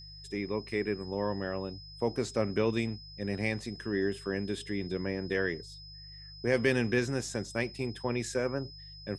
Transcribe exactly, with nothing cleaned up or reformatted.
located in Laurel, Maryland, focused on building and enhancing careers for industry in demand areas. We have been in business since nineteen twenty-seven and